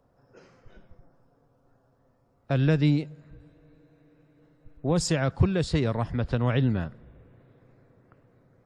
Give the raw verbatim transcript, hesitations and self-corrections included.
الذي وسع كل شيء رحمة وعلما،